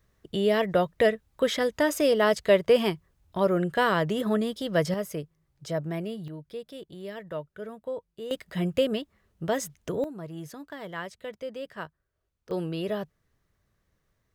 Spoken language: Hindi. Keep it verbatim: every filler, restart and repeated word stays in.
ईआर डॉक्टर कुशलता से इलाज करते हैं और उनका आदी होने की वजह से जब मैंने यूके के ईआर डॉक्टरों को एक घंटे में बस दो मरीजों का इलाज करते देखा तो मेरा